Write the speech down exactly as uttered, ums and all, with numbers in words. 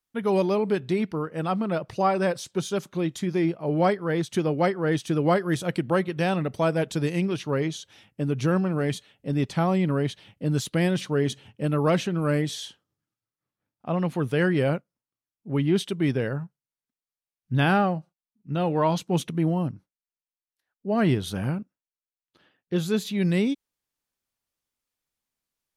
I'm going to go a little bit deeper, and I'm going to apply that specifically to the uh, white race, to the white race, to the white race. I could break it down and apply that to the English race, and the German race, and the Italian race, and the Spanish race, and the Russian race. I don't know if we're there yet. We used to be there. Now, no, we're all supposed to be one. Why is that? Is this unique?